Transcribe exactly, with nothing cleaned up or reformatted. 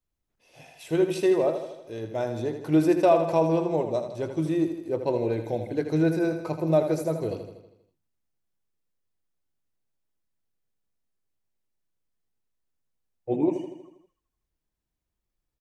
Şöyle bir şey var e, bence. Klozeti abi kaldıralım oradan. Jacuzzi yapalım orayı komple. Klozeti kapının arkasına koyalım. Olur.